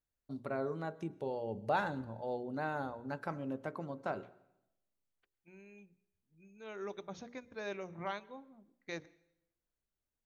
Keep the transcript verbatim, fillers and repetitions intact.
comprar una tipo van o una, una camioneta como tal. Mm, no, lo que pasa es que entre los rangos que